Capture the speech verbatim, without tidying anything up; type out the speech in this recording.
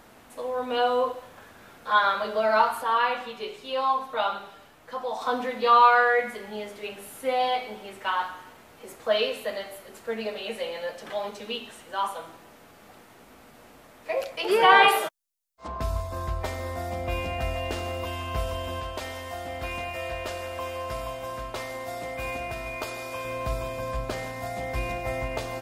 This little remote. Um, when we were outside, he did heel from a couple hundred yards, and he is doing sit, and he's got his place, and it's it's pretty amazing, and it took only two weeks. He's awesome. Great, thanks guys!